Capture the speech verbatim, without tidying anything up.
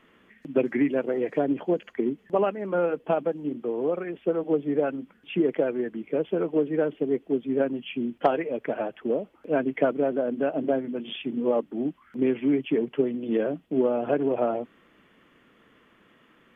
بەرگری لە ڕێیەکانی خۆت بکەیت. بەڵام ئێمە پابەندین بەوە سەرۆک وەزیران چی ئەکاوێ بیکە، سەرۆک وەزیران سەرێک وەزیرانێکی تاریعەکە هاتووە، ینی کابرا لە ئەندامی مەجلیسی نواب بوو، مێژوویەکی ئەوتۆی نییە و هەروەها